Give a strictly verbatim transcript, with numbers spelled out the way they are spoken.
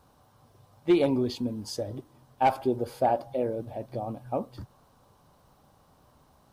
the Englishman said, after the fat Arab had gone out.